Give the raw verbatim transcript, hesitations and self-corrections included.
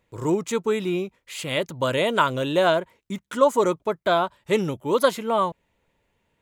रोवचे पयलीं शेत बरें नांगरल्यार इतलो फरक पडटा हें नकळोच आशिल्लों हांव.